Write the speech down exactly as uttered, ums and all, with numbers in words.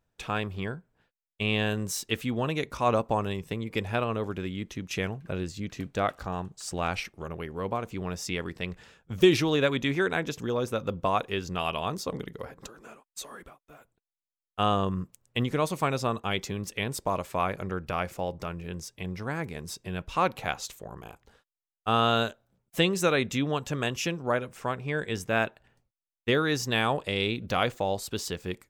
time here. And if you want to get caught up on anything, you can head on over to the YouTube channel. That is youtube.com slash runaway robot if you want to see everything visually that we do here. And I just realized that the bot is not on, so I'm going to go ahead and turn that on. Sorry about that. Um, and you can also find us on iTunes and Spotify under Diefall Dungeons and Dragons in a podcast format. Uh, things that I do want to mention right up front here is that there is now a Diefall specific